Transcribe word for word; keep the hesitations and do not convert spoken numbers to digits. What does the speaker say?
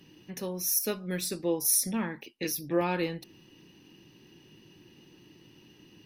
Submersible Snark is brought in